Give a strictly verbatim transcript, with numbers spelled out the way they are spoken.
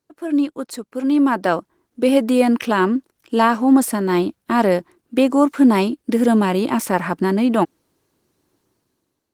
फोरनि उत्सबफोरनि मादाव बेहेदियन ख्लाम, लाह' मोसानाय आरो बेगर फोनाय दोहोरोमारि आसार हाबनानै दं।